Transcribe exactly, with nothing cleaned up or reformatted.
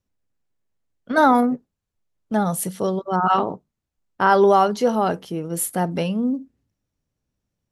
Não, não, se for luau, a luau de rock, você tá bem.